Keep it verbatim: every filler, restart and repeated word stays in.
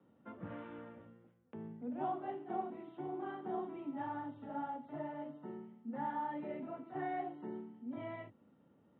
Robertowi Schumanowi nasza cześć, na jego cześć niech